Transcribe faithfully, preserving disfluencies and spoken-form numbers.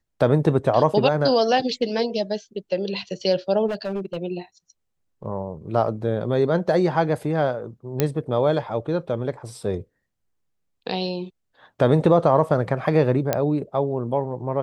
طب انت بتعرفي بقى وبرضه انا. والله مش المانجا بس اللي بتعمل لي حساسيه، الفراوله كمان بتعمل لي حساسيه. اه لا، ده ما يبقى انت اي حاجه فيها نسبه موالح او كده بتعمل لك حساسيه. اي. طب انت بقى تعرفي، انا كان حاجه غريبه قوي اول مره مره